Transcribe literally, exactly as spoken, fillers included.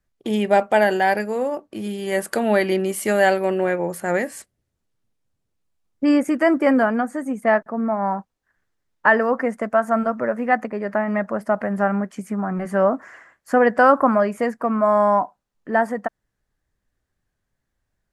y va para largo y es como el inicio de algo nuevo, ¿sabes? Sí, sí te entiendo. No sé si sea como algo que esté pasando, pero fíjate que yo también me he puesto a pensar muchísimo en eso. Sobre todo, como dices, como las etapas